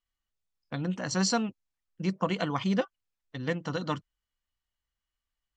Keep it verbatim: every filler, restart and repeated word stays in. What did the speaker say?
لان انت اساسا دي الطريقه الوحيده اللي انت تقدر